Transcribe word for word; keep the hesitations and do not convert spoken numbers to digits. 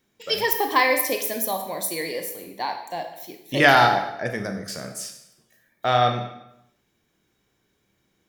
Because Papyrus takes himself more seriously. That that. Few, yeah, I think that makes sense. Um,